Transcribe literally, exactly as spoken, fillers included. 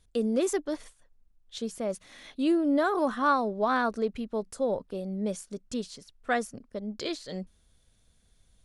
"Elizabeth," she says, "you know how wildly people talk in Miss Letitia's present condition."